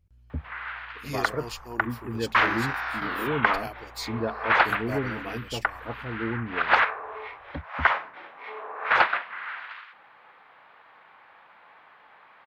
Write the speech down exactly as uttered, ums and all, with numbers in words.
He is most noted for his studies of tablets in der autonomen Gemeinschaft Katalonien.